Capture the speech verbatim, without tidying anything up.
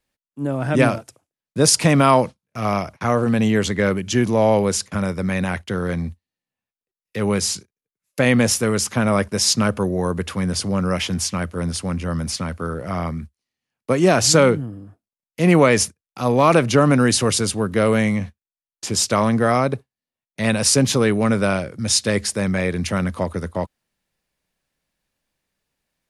No, I have yeah, not. This came out uh, however many years ago, but Jude Law was kind of the main actor, and it was famous. There was kind of like this sniper war between this one Russian sniper and this one German sniper. Um, but yeah, so mm. anyways, a lot of German resources were going to Stalingrad, and essentially one of the mistakes they made in trying to conquer the Caucasus